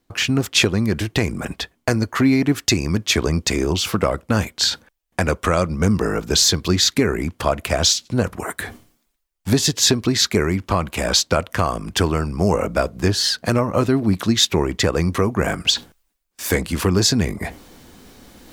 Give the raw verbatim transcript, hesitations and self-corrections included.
production of Chilling Entertainment and the creative team at Chilling Tales for Dark Nights, and a proud member of the Simply Scary Podcasts Network. Visit simply scary podcast dot com to learn more about this and our other weekly storytelling programs. Thank you for listening.